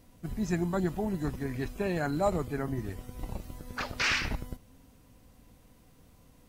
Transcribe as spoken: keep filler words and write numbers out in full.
Pisa en un baño público que el que esté al lado te lo mire.